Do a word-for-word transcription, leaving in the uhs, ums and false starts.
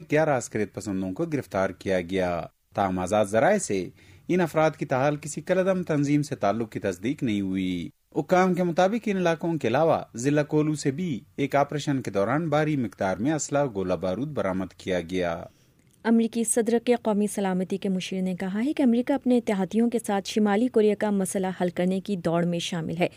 ग्यारह अस्करियत पसंदों को गिरफ्तार किया गया। ताहम आजाद जराये से इन अफराद की ताहाल किसी कलअदम तंजीम से ताल्लुक की तस्दीक नहीं हुई। हुक्काम के मुताबिक इन इलाकों के अलावा जिला कोलू से भी एक ऑपरेशन के दौरान भारी मिकदार में असला गोला बारूद बरामद किया गया। अमरीकी सदर के कौमी सलामती के मुशीर ने कहा है कि अमरीका अपने इत्तेहादियों के साथ शिमाली कोरिया का मसला हल करने की दौड़ में शामिल है।